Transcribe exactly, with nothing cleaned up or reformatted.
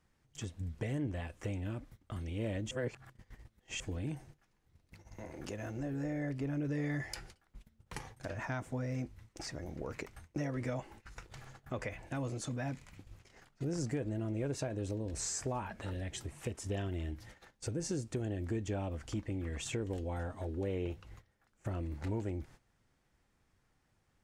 Just bend that thing up on the edge very carefully. Get under there, get under there. Got it halfway. Let's see if I can work it. There we go. Okay, that wasn't so bad. So this is good. And then on the other side, there's a little slot that it actually fits down in. So this is doing a good job of keeping your servo wire away from moving